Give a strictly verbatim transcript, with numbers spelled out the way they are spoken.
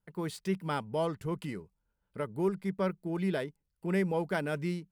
को स्टिकमा बल ठोकियो र गोलकिपर कोलीलाई कुनै मौका नदिई